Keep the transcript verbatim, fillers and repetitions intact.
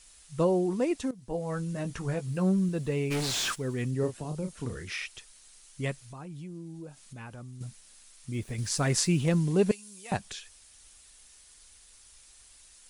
though later born than to have known the days wherein your father flourished, yet by you, madam, methinks I see him living yet.